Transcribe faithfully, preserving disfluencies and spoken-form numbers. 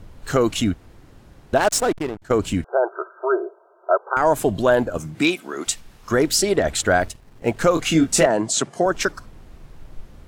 CoQ. That's like getting CoQ ten for free. Our powerful blend of beetroot, grapeseed extract, and CoQ ten supports your